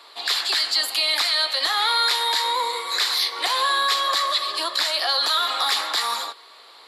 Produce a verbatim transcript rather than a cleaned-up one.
You just can't help it, no, no, you'll play along.